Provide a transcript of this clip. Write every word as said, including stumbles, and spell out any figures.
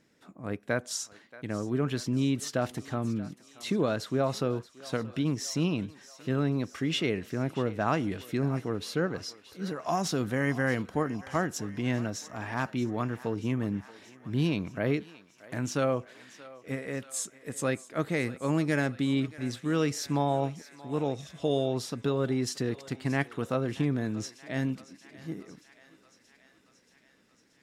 Like that's, you know, we don't just need stuff to come to us. We also start being seen, feeling appreciated, feeling like we're of value, feeling like we're of service. These are also very, very important parts of being a, a happy, wonderful human being, right? And so it's it's like, okay, only going to be these really small little holes, abilities to, to connect with other humans. And